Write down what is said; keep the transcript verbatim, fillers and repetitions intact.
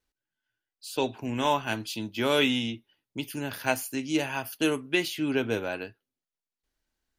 صبحونه همچین جایی میتونه خستگی هفته رو بشوره ببره.